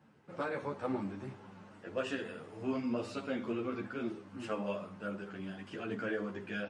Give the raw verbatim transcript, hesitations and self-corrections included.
پاره خود تمام دیدی؟ باشه هون مصرف این کلوبر دکل شوا در دکل یعنی کی آلی کاری و دکه